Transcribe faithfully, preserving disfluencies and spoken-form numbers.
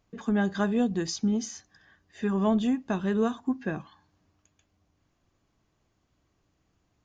Les premières gravures de Smith furent vendues par Edward Cooper.